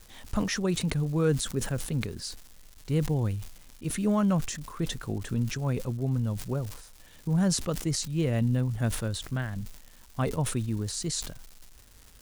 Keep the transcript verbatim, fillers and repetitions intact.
punctuating her words with her fingers. "Dear boy, if you are not too critical to enjoy a woman of wealth, who has but this year known her first man, I offer you a sister."